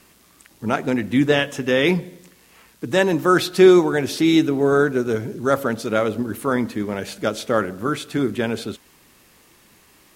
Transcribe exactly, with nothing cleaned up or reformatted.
We're not going to do that today. But then in verse two, we're going to see the word or the reference that I was referring to when I got started. Verse two of Genesis.